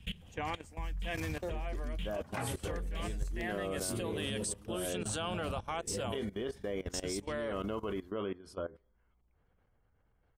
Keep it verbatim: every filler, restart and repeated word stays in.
John is line ten in the diver. Up on the surf, John is standing. It's still the exclusion zone or the hot zone. In this day and age, you know, nobody's really just like